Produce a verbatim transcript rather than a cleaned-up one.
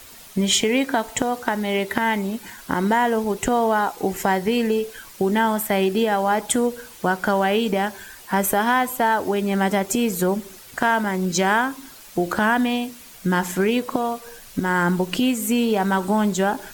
Ni shirika kutoka Marekani ambalo hutoa ufadhili unaosaidia watu wa kawaida, hasa hasa wenye matatizo kama njaa, ukame, mafuriko, maambukizi ya magonjwa